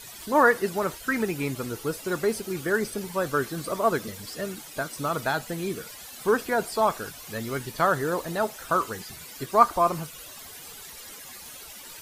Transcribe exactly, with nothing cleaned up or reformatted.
Lorette is one of three minigames on this list that are basically very simplified versions of other games, and that's not a bad thing either. First you had Soccer, then you had Guitar Hero, and now Kart Racing. If Rock Bottom has